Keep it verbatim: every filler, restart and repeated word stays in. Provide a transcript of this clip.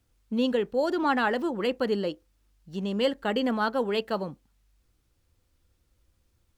நீங்கள் போதுமான அளவு உழைப்பதில்லை. இனிமேல் கடினமாக உழைக்கவும்.